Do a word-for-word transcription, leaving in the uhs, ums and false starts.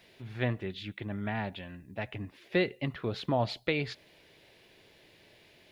vintage you can imagine that can fit into a small space.